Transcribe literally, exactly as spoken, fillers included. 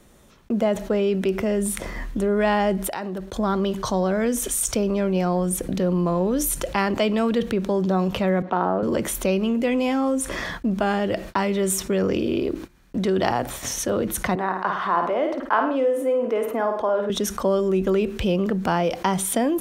that way because the reds and the plummy colors stain your nails the most. And I know that people don't care about like staining their nails, but I just really do that, so it's kind of a habit. I'm using this nail polish which is called Legally Pink by Essence.